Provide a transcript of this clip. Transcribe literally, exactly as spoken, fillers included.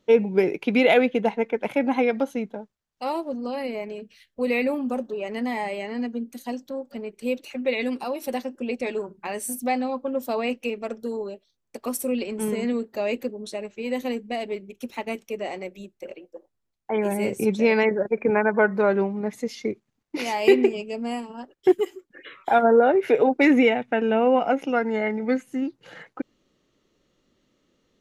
كبير قوي كده، احنا كانت اخرنا حاجات بسيطة. اه والله يعني. والعلوم برضو، يعني انا يعني انا بنت خالته كانت هي بتحب العلوم قوي، فدخلت كلية علوم على اساس بقى ان هو كله فواكه برضو، تكاثر امم. الانسان والكواكب ومش عارف ايه. دخلت بقى بت- بتجيب حاجات كده، انابيب تقريبا، ايوه، هي ازاز، هي مش دي، انا عارف. عايزه اقولك ان انا برضو علوم نفس الشيء. يا عيني يا جماعة. اه والله، في وفيزياء، فاللي هو اصلا يعني بصي